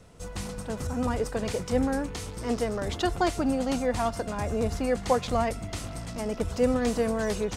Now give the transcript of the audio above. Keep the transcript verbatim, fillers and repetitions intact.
The sunlight is going to get dimmer and dimmer. It's just like when you leave your house at night and you see your porch light, and it gets dimmer and dimmer as you